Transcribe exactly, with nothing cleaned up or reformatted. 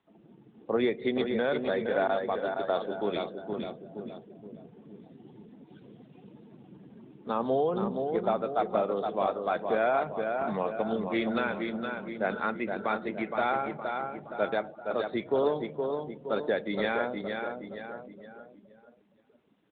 proyeksi ini benar, saya kira patut kita syukuri. Namun, kita tetap harus waspada semua kemungkinan dan antisipasi kita terhadap resiko terjadinya